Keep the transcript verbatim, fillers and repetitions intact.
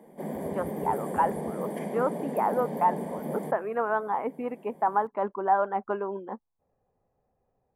Yo sí hago cálculos, yo sí hago cálculos. A mí no me van a decir que está mal calculada una columna.